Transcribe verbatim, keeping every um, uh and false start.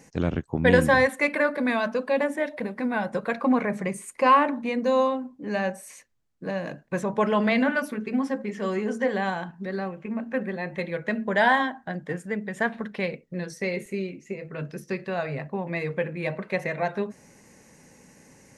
Te la Pero recomiendo. ¿sabes qué creo que me va a tocar hacer? Creo que me va a tocar como refrescar viendo las, la- pues o por lo menos los últimos episodios de la, de la última, pues de la anterior temporada antes de empezar, porque no sé si, si de pronto estoy todavía como medio perdida, porque hace rato